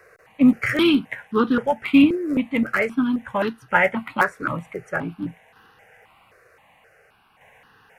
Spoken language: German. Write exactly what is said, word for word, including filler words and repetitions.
Im Krieg wurde Ruppin mit dem Eisernen Kreuz beider Klassen ausgezeichnet.